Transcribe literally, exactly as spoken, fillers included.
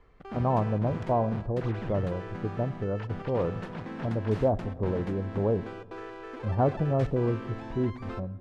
Anon the night following told his brother of his adventure of the sword, and of the death of the Lady of the Lake, and how King Arthur was displeased with him,